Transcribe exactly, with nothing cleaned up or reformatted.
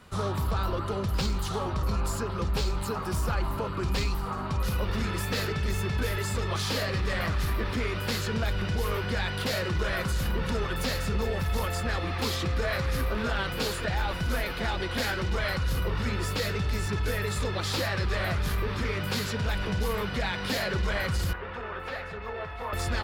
Won't follow, don't preach, won't eat syllable to decipher beneath. Agreed aesthetic is embedded, so I shatter that. Impaired vision like the world got cataracts. Ignore the text and all fronts, now we push it back. A line force to outflank how they counteract. Agreed aesthetic is embedded, so I shatter that. Impaired vision like the world got cataracts. Ignore the text and all fronts, now